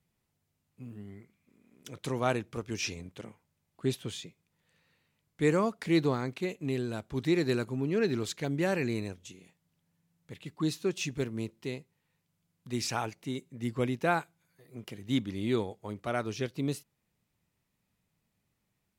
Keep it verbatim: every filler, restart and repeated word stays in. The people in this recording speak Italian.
mh, trovare il proprio centro, questo sì. Però credo anche nel potere della comunione, dello scambiare le energie, perché questo ci permette dei salti di qualità incredibili. Io ho imparato certi mestieri